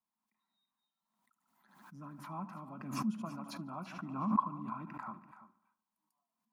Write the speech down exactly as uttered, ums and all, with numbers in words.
Sein Vater war der Fußball-Nationalspieler Conny Heidkamp.